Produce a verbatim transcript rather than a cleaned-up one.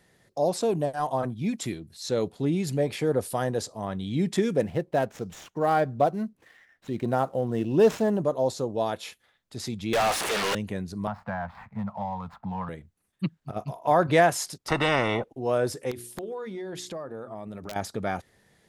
Also now on YouTube. So please make sure to find us on YouTube and hit that subscribe button so you can not only listen, but also watch to see Geoff Lincoln's mustache in all its glory. Uh, our guest today was a four-year starter on the Nebraska basketball.